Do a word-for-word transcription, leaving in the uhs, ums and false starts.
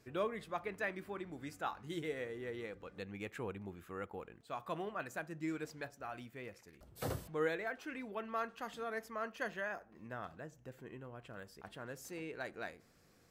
The dog reached back in time before the movie started. Yeah, yeah, yeah. But then we get through the movie for recording. So I come home and it's time to deal with this mess that I leave here yesterday. But really, actually, one man trashes the next man treasure. Nah, that's definitely not what I'm trying to say. I'm trying to say, like, like,